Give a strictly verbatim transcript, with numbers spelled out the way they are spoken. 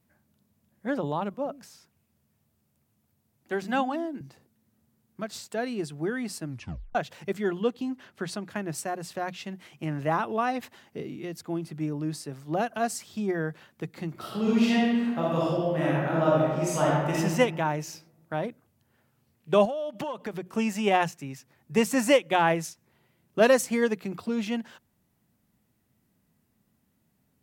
There's a lot of books. There's no end. Much study is wearisome to us. If you're looking for some kind of satisfaction in that life, it's going to be elusive. Let us hear the conclusion of the whole matter. I love it. He's like, this is it, guys, right? The whole book of Ecclesiastes. This is it, guys. Let us hear the conclusion